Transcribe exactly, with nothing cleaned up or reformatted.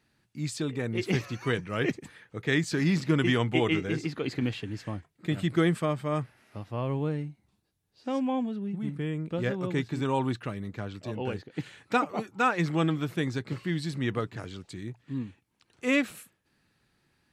he's still getting his fifty quid, right? Okay, so he's going to be on board he, he, with this. He's got his commission, he's fine. Can you yeah. keep going far, far? Far, far away. Someone was weeping. weeping. Yeah, okay, because they're always crying in Casualty. Oh, always. that That is one of the things that confuses me about Casualty. Mm. If